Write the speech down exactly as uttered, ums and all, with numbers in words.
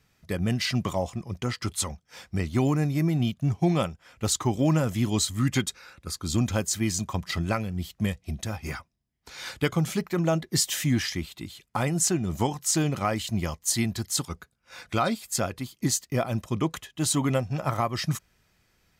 Der Menschen brauchen Unterstützung. Millionen Jemeniten hungern. Das Coronavirus wütet. Das Gesundheitswesen kommt schon lange nicht mehr hinterher. Der Konflikt im Land ist vielschichtig. Einzelne Wurzeln reichen Jahrzehnte zurück. Gleichzeitig ist er ein Produkt des sogenannten arabischen